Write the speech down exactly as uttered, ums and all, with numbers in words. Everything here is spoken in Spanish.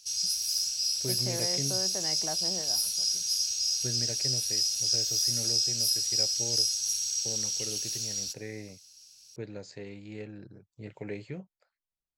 Qué Pues mira chévere que, eso de tener clases de danza, sí. pues mira que no sé, o sea, eso sí no lo sé, no sé si era por, por un acuerdo que tenían entre pues la sede y el, y el colegio,